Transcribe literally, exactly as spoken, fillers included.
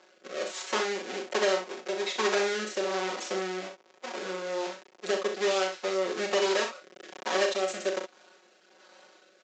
sam, teda po vyštudovaní som, som uh, zakotvila v interiéroch a začala som sa to